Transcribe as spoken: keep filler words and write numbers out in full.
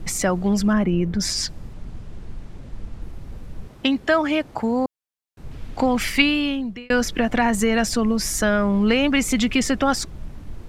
se alguns maridos. Então recue, confie em Deus para trazer a solução. Lembre-se de que situações